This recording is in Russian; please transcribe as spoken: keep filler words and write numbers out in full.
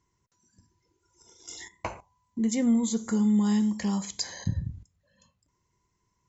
где музыка minecraft